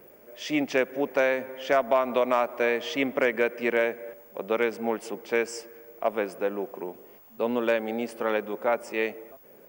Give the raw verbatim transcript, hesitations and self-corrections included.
și începute, și abandonate, și în pregătire. Vă doresc mult succes, aveți de lucru. Domnule ministru al Educației,